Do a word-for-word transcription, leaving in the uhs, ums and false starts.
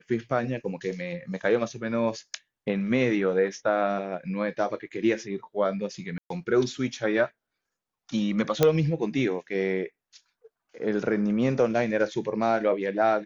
fui a España, como que me, me cayó más o menos en medio de esta nueva etapa que quería seguir jugando, así que me compré un Switch allá y me pasó lo mismo contigo, que el rendimiento online era súper malo, había lag,